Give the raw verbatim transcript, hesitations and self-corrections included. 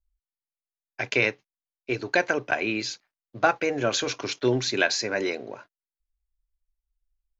Aquest, educat al país, va aprendre els seus costums i la seva llengua.